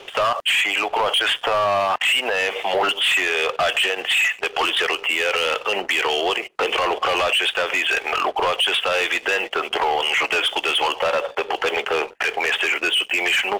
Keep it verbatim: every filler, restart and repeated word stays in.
și lucrul acesta ține mulți agenți de poliție rutieră în birouri pentru a lucra la aceste avize. Lucrul acesta, evident, într-un județ cu dezvoltare atât de puternică precum este județul Timiș, nu